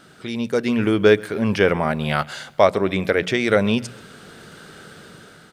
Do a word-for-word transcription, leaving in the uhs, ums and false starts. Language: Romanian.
Clinică din Lübeck, în Germania. Patru dintre cei răniți